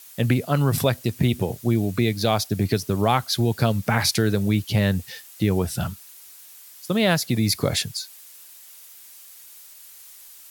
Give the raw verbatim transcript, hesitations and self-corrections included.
and be unreflective people, we will be exhausted because the rocks will come faster than we can deal with them. So let me ask you these questions.